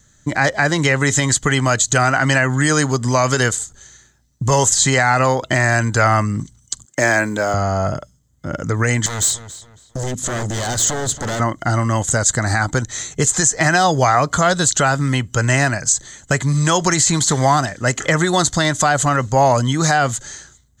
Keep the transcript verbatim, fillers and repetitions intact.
I, I think everything's pretty much done. I mean, I really would love it if both Seattle and um, and uh, uh, the Rangers leapfrog the Astros, but I don't I don't know if that's going to happen. It's this N L wild card that's driving me bananas. Like, nobody seems to want it. Like, everyone's playing five hundred ball, and you have